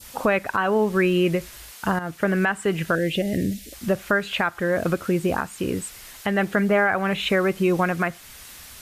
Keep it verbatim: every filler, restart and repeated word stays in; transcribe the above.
quick, I will read uh, from the Message version, the first chapter of Ecclesiastes. And then from there, I want to share with you one of my